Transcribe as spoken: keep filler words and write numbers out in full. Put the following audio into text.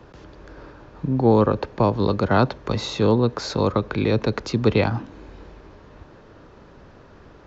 город павлоград поселок сорок лет октября